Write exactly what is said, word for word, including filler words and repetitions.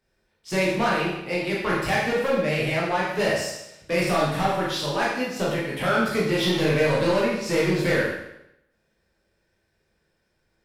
Save money and get protected from mayhem like this. Based on coverage selected, subject to terms, conditions, and availability, savings vary.